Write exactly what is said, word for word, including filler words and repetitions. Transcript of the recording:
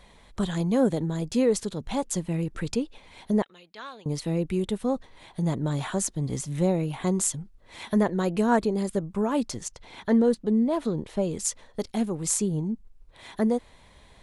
But I know that my dearest little pets are very pretty, and that my darling is very beautiful, and that my husband is very handsome, and that my guardian has the brightest and most benevolent face that ever was seen, and that